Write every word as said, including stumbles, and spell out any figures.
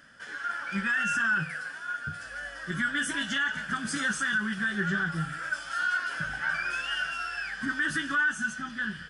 You guys, uh, if you're missing a jacket, come see us later. We've got your jacket. If you're missing glasses, come get it.